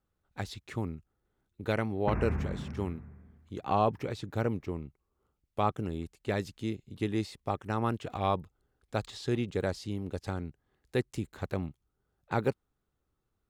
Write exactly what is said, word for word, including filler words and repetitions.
اَسہِ کھیوٚن گرم واٹر چھُ اَسہِ چیوٚن یہِ آب چھُ اَسہِ گرم چیوٚن پاکنٲوِتھ کیازِ کہِ ییٚلہِ أسۍ پاکناوان چھِ آب تَتھ چھِ سٲری جراسیٖم گژھان تٔتھی ختم اگر